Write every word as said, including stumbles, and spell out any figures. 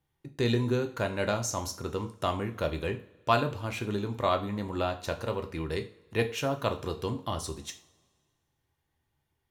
തെലുങ്ക്, കന്നഡ, സംസ്കൃതം, തമിഴ് കവികൾ പല ഭാഷകളിലും പ്രാവീണ്യമുള്ള ചക്രവർത്തിയുടെ രക്ഷാകർതൃത്വം ആസ്വദിച്ചു.